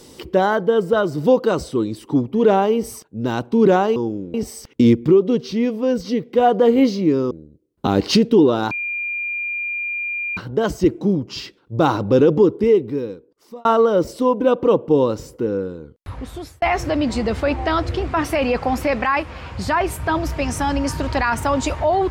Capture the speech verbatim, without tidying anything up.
Todas as vocações culturais, naturais e produtivas de cada região. A titular da Secult, Bárbara Botega, fala sobre a proposta. O sucesso da medida foi tanto que, em parceria com o Sebrae, já estamos pensando em estruturação de outros